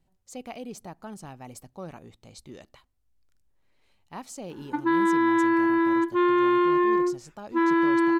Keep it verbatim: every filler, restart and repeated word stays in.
sekä edistää kansainvälistä koirayhteistyötä. F C I on ensimmäisen kerran perustettu vuonna tuhatyhdeksänsataayksitoista